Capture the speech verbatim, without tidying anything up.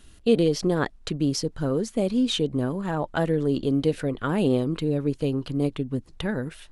It is not to be supposed that he should know how utterly indifferent I am to everything connected with the turf.